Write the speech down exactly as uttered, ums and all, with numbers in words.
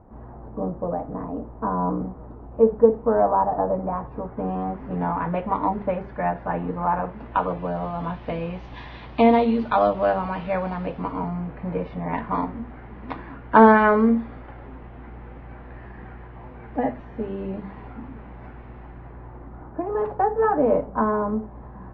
spoonful at night. Um, it's good for a lot of other natural things. You know, I make my own face scrubs, so I use a lot of olive oil on my face. And I use olive oil on my hair when I make my own conditioner at home. Um, let's see. Pretty much that's about it. Um,